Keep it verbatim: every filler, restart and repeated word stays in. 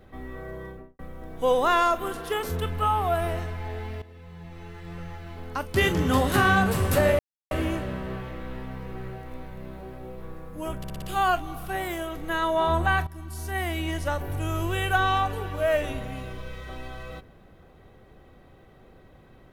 Oh, I was just a boy. I didn't know how to stay. Worked hard and failed. Now all I can say is I threw it all away.